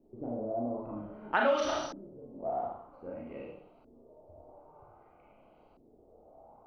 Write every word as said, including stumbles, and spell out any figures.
I know something. I know something. Wow, still ain't get it.